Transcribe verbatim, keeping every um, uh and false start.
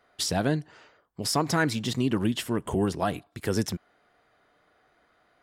seven, well, sometimes you just need to reach for a Coors Light because it's